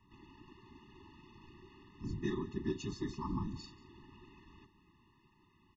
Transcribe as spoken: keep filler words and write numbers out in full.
Сбер, у тебя часы сломались.